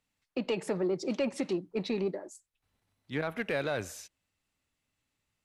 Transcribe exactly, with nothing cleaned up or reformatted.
it takes a village. It takes a team. It really does. You have to tell us.